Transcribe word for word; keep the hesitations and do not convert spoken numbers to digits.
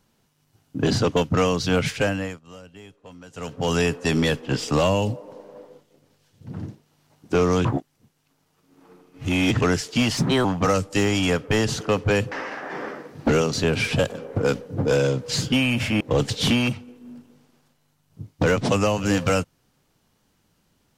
Wysokopreoswieszczony Władyko metropolity Mieczysław, дорогі християни, брати, єпископи, преосвященніші отці, преподобні брати,